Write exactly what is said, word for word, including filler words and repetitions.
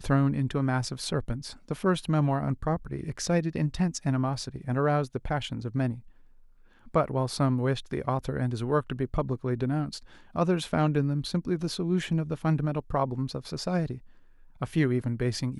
thrown into a mass of serpents, the first memoir on property excited intense animosity and aroused the passions of many. But while some wished the author and his work to be publicly denounced, others found in them simply the solution of the fundamental problems of society, a few even basing